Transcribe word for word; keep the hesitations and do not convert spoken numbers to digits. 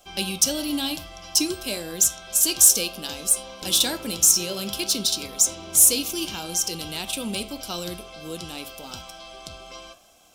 a utility knife, two pears, six steak knives, a sharpening steel and kitchen shears, safely housed in a natural maple-colored wood knife block.